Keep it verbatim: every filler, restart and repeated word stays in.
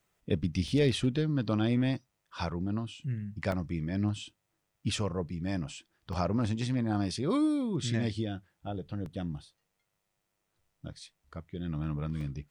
Επιτυχία ισούται με το να είμαι χαρούμενος, mm. ικανοποιημένος, ισορροπημένος. Το χαρούμενος δεν σημαίνει να είμαι εσύ, ου, συνέχεια, ναι. Α, λεπτόν είναι πια μας. Εντάξει, κάποιον ενωμένο πράγμα γιατί.